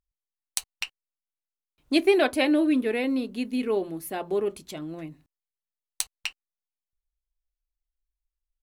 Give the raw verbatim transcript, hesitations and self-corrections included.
Nyithindo te nowinjore ni gidhi romo saa aboro tich ang'wen.